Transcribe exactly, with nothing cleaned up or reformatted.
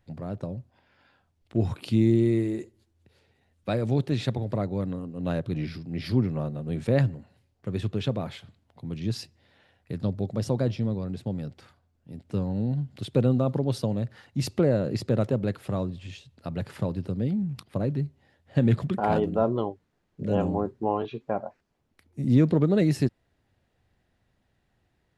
comprar e tal. Porque vai, eu vou deixar para comprar agora na, na época de ju- em julho, na- na- no inverno, para ver se o preço abaixa. Como eu disse, ele tá um pouco mais salgadinho agora nesse momento. Então, tô esperando dar uma promoção, né? Espe- esperar até a Black Friday, a Black Friday também, Friday, é meio complicado, né? Ainda não. Ainda É não. muito longe, cara. E o problema não é isso.